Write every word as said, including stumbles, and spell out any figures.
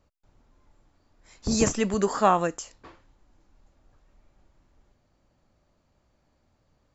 если буду хавать